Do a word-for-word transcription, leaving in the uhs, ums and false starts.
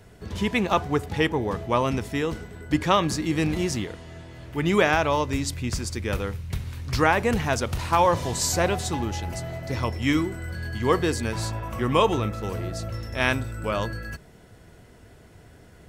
Keeping up with paperwork while in the field becomes even easier. When you add all these pieces together, Dragon has a powerful set of solutions to help you, your business, your mobile employees, and, well,